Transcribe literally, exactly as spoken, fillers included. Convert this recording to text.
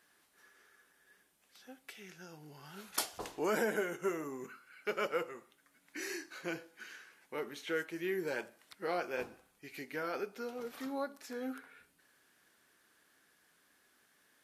It's okay, little one. Whoa! Won't be stroking you then. Right then, you can go out the door if you want to.